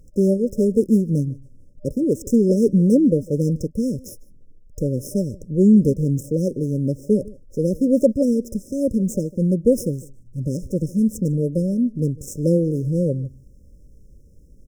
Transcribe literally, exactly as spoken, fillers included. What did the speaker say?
all till the evening, but he was too light and nimble for them to catch, till a shot wounded him slightly in the foot, so that he was obliged to hide himself in the bushes, and after the huntsmen were gone, limped slowly home.